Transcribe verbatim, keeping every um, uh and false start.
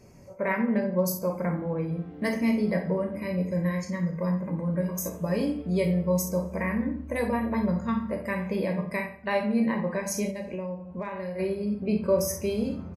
ប្រាំនិងវ៉ូស្តូប្រាំមួយ នៅថ្ងៃទីដប់បួនខែមិថុនាឆ្នាំmột nghìn chín trăm sáu mươi ba យានវ៉ូស្តូប្រាំត្រូវបានបាញ់បង្ហោះទៅកាន់ទីអវកាសដោយមានអវកាសយានិកលោក Valery Vygotsky